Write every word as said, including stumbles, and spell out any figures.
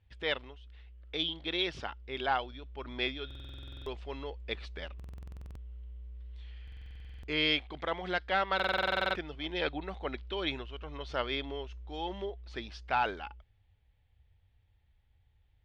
externos e ingresa el audio por medio del micrófono externo. Eh, compramos la cámara, que nos vienen algunos conectores y nosotros no sabemos cómo se instala.